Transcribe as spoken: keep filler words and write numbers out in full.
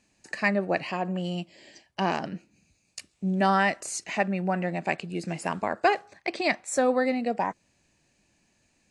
kind of what had me, um, not had me wondering if I could use my sound bar, but I can't. So we're going to go back.